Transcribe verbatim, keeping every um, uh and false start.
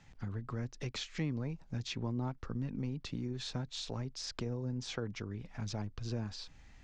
I regret extremely that you will not permit me to use such slight skill in surgery as I possess.